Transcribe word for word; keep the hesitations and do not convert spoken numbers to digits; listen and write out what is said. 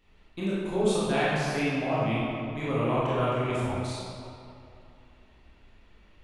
In the course of that same morning, we were allotted our uniforms.